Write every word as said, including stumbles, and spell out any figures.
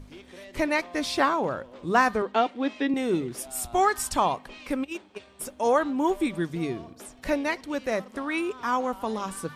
Connect the Shower, lather up with the news, sports talk, comedians, or movie reviews. Connect with that three-hour philosophy